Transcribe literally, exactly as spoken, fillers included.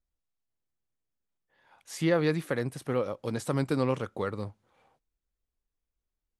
Sí, había diferentes, pero eh, honestamente no los recuerdo.